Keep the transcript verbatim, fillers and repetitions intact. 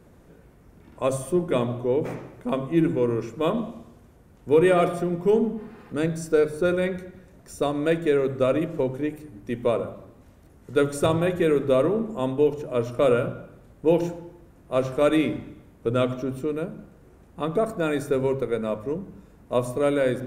Աստծու կամքով կամ իր որոշմամբ, որի արդյունքում մենք ստեղծել ենք քսանմեկերորդ դարի փոքրիկ տիպարը։ Որտեղ քսանմեկերորդ դարում ամբողջ աշխարհը, ողջ աշխարհի բնակչությունը, անկախ նրանից թե որտեղ են ապրում, Ավստրալիայից